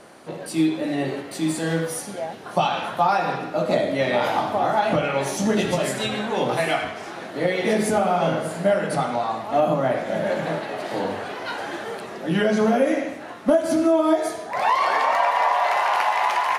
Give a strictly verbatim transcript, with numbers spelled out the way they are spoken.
Two and then two serves. Yeah. Five. Five. Okay. Yeah. yeah. Wow. All right. But it'll switch. Interesting rules. I know. Very interesting. It's uh, maritime law. Oh right. Cool. Are you guys ready? Make some noise.